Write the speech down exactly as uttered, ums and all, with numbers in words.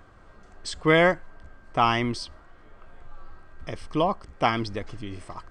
square times f clock times the activity factor.